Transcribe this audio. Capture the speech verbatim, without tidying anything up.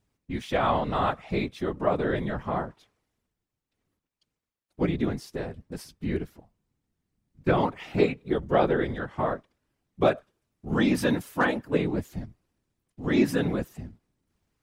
You shall not hate your brother in your heart. What do you do instead? This is beautiful. Don't hate your brother in your heart, but reason frankly with him. Reason with him.